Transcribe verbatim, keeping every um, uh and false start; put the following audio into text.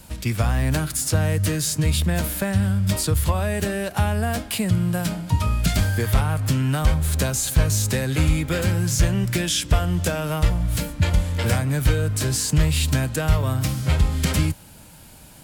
Die Weihnachtszeit ist nicht mehr fern, zur Freude aller Kinder. Wir warten auf das Fest der Liebe, sind gespannt darauf. Lange wird es nicht mehr dauern.